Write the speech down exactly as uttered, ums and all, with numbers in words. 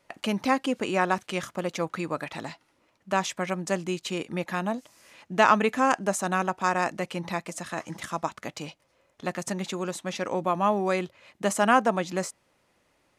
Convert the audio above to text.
کنټاکي په ایالت کې خپل چوکۍ وګټله. دا شپږم ځل دی چې میکانل د امریکا د سنا لپاره د کنټاکي څخه انتخابات ګټي. لکه څنګه چې ولسمشر اوباما وویل د سنا د مجلس